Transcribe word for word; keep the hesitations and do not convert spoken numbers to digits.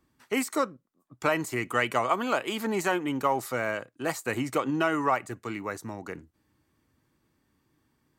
He's got plenty of great goals. I mean, look, even his opening goal for Leicester, he's got no right to bully Wes Morgan.